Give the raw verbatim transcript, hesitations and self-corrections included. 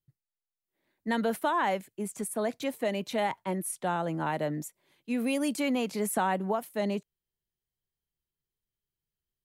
Number five is to select your furniture and styling items. You really do need to decide what furniture